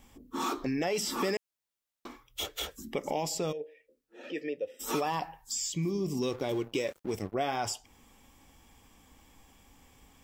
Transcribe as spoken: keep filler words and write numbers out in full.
a nice finish, but also give me the flat, smooth look I would get with a rasp.